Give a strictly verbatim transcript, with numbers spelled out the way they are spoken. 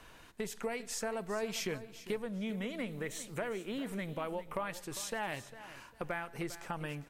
This great celebration, given new meaning this very evening by what Christ has said about his coming